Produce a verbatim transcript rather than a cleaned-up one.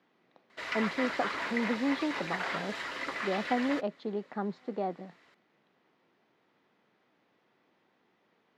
And through such conversations about us, their family actually comes together.